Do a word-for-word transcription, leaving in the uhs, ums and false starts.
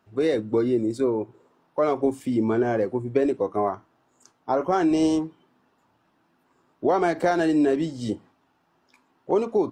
bóyá gbọ́yé ní so kọ́lọ́n kó fi ìmọ̀nà rẹ̀ kó fi bẹ́ẹ̀ nìkọ̀ọ̀kan wa. Al-Qur'an ní wa ma kana lin-nabiyyi ó ní kò